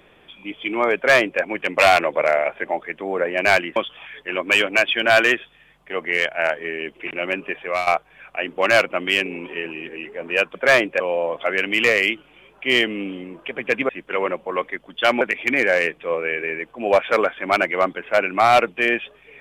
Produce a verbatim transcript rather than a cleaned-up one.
diecinueve treinta, es muy temprano para hacer conjetura y análisis. En los medios nacionales creo que eh, finalmente se va a imponer también el, el candidato treinta, o Javier Milei. ¿Qué, qué expectativas? Sí, pero bueno, por lo que escuchamos te genera esto de, de, de cómo va a ser la semana que va a empezar el martes,